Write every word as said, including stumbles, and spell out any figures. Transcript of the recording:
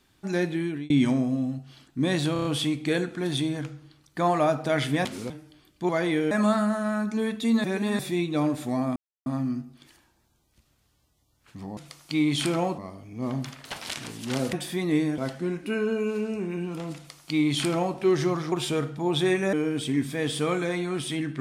du rion, mais aussi quel plaisir quand la tâche vient pour ailleurs les mains de lutiner les filles dans le foin. Voilà. Qui seront là, de finir la culture, qui seront toujours jours se reposer les s'il fait soleil ou s'il pleut.